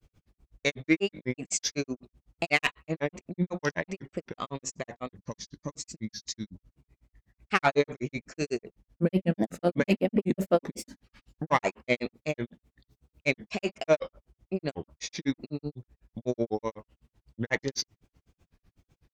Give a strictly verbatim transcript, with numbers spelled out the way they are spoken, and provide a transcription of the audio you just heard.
It really needs to, and I, and I think, you know what, I did put the onus back on the coach. The coach needs to, however he could, make him make him be focused, right, and and and take up, you know, shooting or not just